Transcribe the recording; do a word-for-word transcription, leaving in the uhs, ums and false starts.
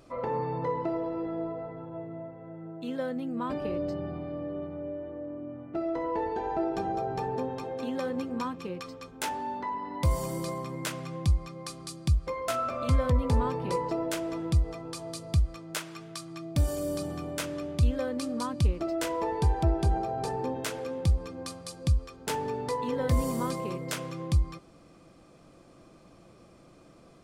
E-learning market. E-learning market. E-learning market. E-learning market. E-learning market.